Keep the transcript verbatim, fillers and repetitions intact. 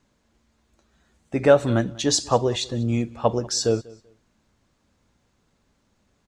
The government just published the new Public Service